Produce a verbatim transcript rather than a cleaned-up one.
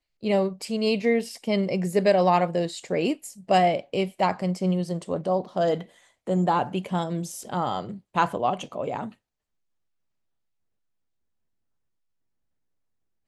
you know, teenagers can exhibit a lot of those traits, but if that continues into adulthood, then that becomes um, pathological. Yeah.